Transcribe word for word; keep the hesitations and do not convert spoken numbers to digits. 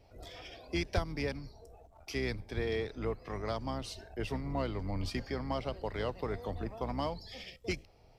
Y también que entre los programas es uno de los municipios más aporreados por el conflicto armado y